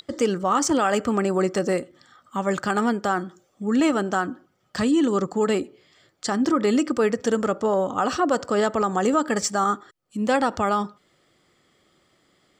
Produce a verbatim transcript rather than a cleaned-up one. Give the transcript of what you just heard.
வாசல் அழைப்பு மணி ஒலித்தது. அவள் கணவன்தான் உள்ளே வந்தான், கையில் ஒரு கூடை. சந்துரு டெல்லிக்கு போயிட்டு திரும்புகிறப்போ அலகாபாத் கொய்யாப்பழம் மலிவாக கிடச்சிதான், இந்தாடா பழம்.